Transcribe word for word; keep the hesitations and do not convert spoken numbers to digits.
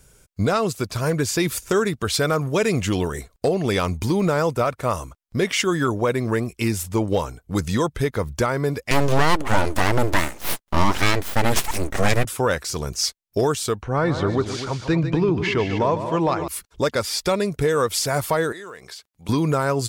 Now's the time to save thirty percent on wedding jewelry, only on Blue Nile dot com. Make sure your wedding ring is the one with your pick of diamond and lab-grown diamond bands, all hand-finished and graded for excellence. Or surprise her with something blue she'll love for life, like a stunning pair of sapphire earrings. Blue Nile's